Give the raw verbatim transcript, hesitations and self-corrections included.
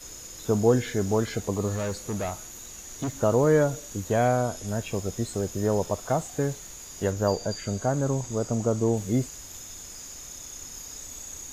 все больше и больше погружаюсь туда. И второе, я начал записывать велоподкасты. Я взял экшн-камеру в этом году и